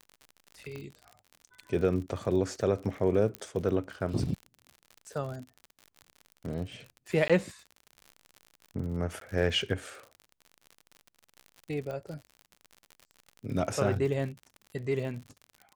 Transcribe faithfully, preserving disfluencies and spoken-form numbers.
في ده. كده انت خلصت ثلاث محاولات، فاضل لك خمسة. ثواني. ماشي. فيها اف؟ ما فيهاش اف. ايه بقى طيب؟ لا طب سهل. اديلي هند اديلي هند